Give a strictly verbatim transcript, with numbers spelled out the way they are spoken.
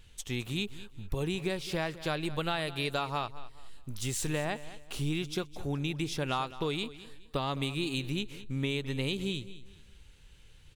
Pastry गी बड़ी गै शैल चाल्ली बनाया गेदा हा। जिसलै खीर च खूनी दी शनाख्त होई तां मिगी इ'दी मेद नेईं ही।